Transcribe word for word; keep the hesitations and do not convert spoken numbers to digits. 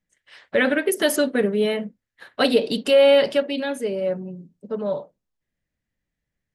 Pero creo que está súper bien. Oye, ¿y qué, qué opinas de mm, como